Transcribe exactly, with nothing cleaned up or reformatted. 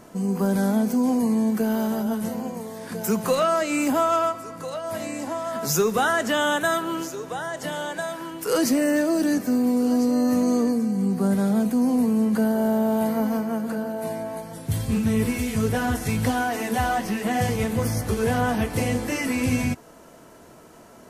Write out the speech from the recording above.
बना दूंगा तू कोई हो जुबां जानम तुझे उर्दू बना दूंगा। मेरी उदासी का इलाज है ये मुस्कुराहटें तेरी।